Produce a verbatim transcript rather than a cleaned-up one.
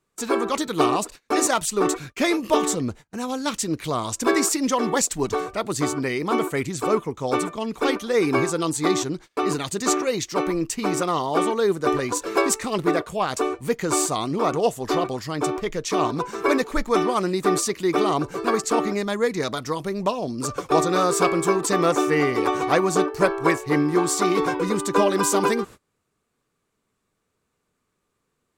Ever got it at last? This absolute came bottom in our Latin class. Timothy Saint John Westwood, that was his name. I'm afraid his vocal cords have gone quite lame. His enunciation is an utter disgrace, dropping T's and R's all over the place. This can't be the quiet vicar's son who had awful trouble trying to pick a chum. When the quick would run and leave him sickly glum, now he's talking in my radio about dropping bombs. What on earth happened to Timothy? I was at prep with him, you see. We used to call him something...